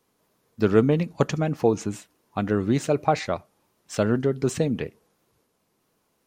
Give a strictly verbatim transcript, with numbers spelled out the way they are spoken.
The remaining Ottoman forces under Veysel Pasha surrendered the same day.